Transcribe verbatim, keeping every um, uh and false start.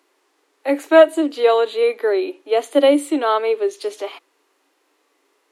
Experts of geology agree, yesterday's tsunami was just a